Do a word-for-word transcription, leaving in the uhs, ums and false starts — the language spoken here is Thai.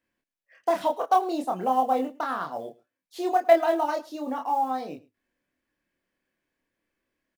แต่เขาก็ต้องมีสำรองไว้หรือเปล่า? คิวมันเป็นร้อย ๆ คิวนะออย